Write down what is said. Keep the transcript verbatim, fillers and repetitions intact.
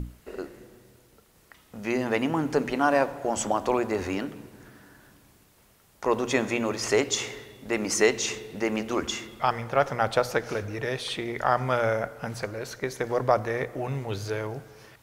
venim în întâmpinarea consumatorului de vin, producem vinuri seci, demiseci, demidulci. Am intrat în această clădire și am uh, înțeles că este vorba de un muzeu